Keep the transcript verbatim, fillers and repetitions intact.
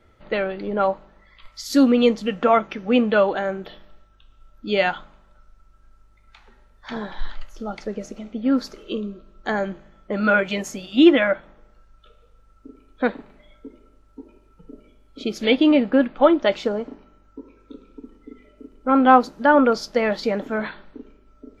they're, you know, zooming into the dark window and yeah. It's locked, so I guess it can't be used in an emergency either. Huh. She's making a good point, actually. Run down, down those stairs, Jennifer.